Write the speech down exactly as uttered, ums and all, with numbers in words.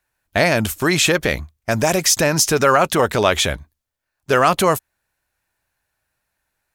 And free shipping, and that extends to their outdoor collection. Their outdoor